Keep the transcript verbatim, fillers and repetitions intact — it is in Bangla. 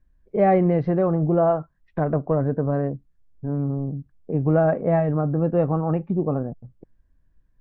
এআই নিয়ে এসে অনেকগুলা স্টার্ট আপ করা যেতে পারে। উম এগুলা এআই এর মাধ্যমে তো এখন অনেক কিছু করা যায়।